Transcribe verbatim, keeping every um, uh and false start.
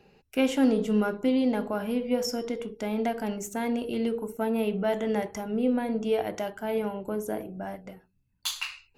Kesho ni Jumapili na kwa hivyo sote tutaenda kanisani ili kufanya ibada na Tamima ndiye atakayeongoza ibada.